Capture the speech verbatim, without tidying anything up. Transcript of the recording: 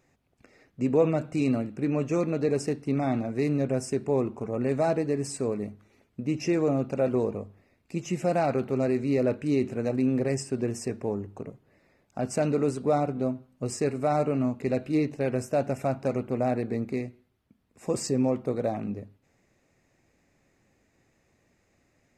Di buon mattino, il primo giorno della settimana, vennero al sepolcro, levare del sole. Dicevano tra loro: chi ci farà rotolare via la pietra dall'ingresso del sepolcro? Alzando lo sguardo, osservarono che la pietra era stata fatta rotolare benché fosse molto grande.